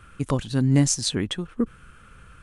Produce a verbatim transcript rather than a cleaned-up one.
He thought it unnecessary to